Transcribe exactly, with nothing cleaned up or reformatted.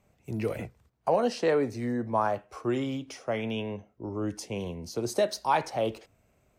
Enjoy. I want to share with you my pre-training routine. So the steps I take